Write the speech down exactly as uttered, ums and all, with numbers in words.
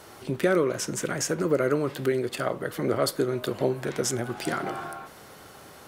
Piano lessons, and I said, no, but I don't want to bring a child back from the hospital into a home that doesn't have a piano.